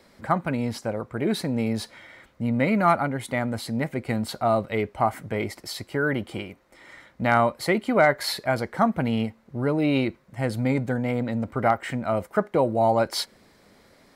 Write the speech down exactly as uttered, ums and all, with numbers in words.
companies that are producing these, you may not understand the significance of a P U F-based security key. Now, S E Q X as a company really has made their name in the production of crypto wallets.